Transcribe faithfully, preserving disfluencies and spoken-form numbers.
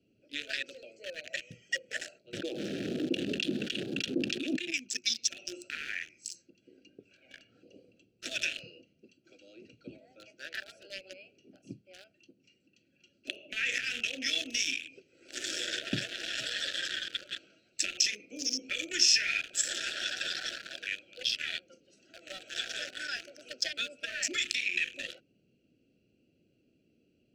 Yeah, I know. Let's go. Looking into each other's eyes. Cuddle. Cuddle, you can cuddle first then. Absolutely. That's, yeah. Put my hand on your knee. Touching boob over shirt. Tweaking nipple.